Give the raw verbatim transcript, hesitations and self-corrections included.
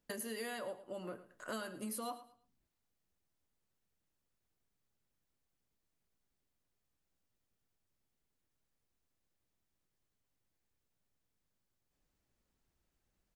但是因为我我们呃，你说